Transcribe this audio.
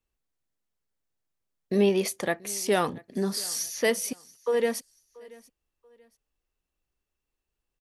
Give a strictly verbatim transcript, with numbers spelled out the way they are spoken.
Mi distracción. No sé si podría ser